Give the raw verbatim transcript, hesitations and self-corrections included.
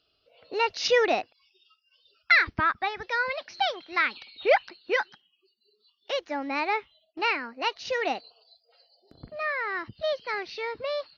Let's shoot it. I thought they were going extinct like. Yuck, yuck. It don't matter. Now, let's shoot it. Nah, please don't shoot me.